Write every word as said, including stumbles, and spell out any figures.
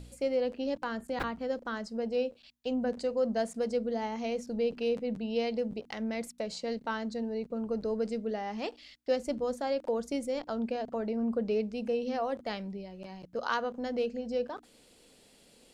से दे रखी है पाँच से आठ है तो पाँच बजे, इन बच्चों को दस बजे बुलाया है सुबह के। फिर बीएड एमएड स्पेशल पाँच जनवरी को उनको दो बजे बुलाया है। तो ऐसे बहुत सारे कोर्सेज हैं, उनके अकॉर्डिंग उनको डेट दी गई है और टाइम दिया गया है, तो आप अपना देख लीजिएगा।